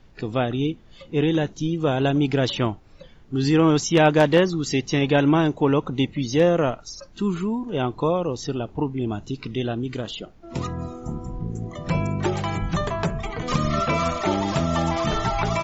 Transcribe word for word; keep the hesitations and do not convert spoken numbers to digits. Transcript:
variées et relatives à la migration. Nous irons aussi à Agadez où se tient également un colloque depuis hier, toujours et encore sur la problématique de la migration.